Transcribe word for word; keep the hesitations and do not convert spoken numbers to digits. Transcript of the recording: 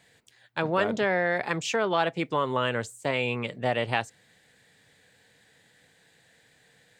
I wonder, I'm sure a lot of people online are saying that it has